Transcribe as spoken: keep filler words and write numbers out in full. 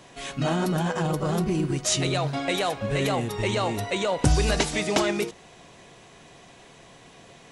Mama, I wanna be with you. Hey yo, hey yo, hey yo, hey yo, hey yo. When I this busy, wanna make